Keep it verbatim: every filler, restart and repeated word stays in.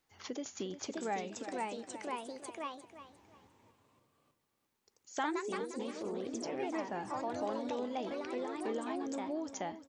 for the seed to grow. Some seeds may fall into a river, pond or lake, relying on the water